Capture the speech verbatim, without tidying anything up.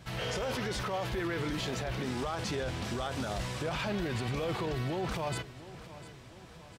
South Africa's craft beer revolution is happening right here, right now. There are hundreds of local, world-class